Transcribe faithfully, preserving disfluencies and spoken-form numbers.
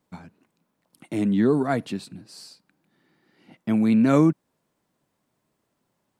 God and your righteousness. And we know